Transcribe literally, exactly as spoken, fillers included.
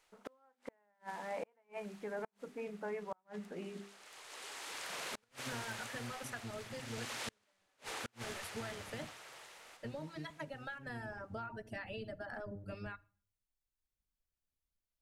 خدتوها كعائلة يعني كده، رحتوا فين طيب وعملتوا ايه؟ احنا اخر مره ساعه ما قلت لك دلوقتي الاسبوع اللي فات. المهم ان احنا جمعنا بعض كعيله بقى، وجمعنا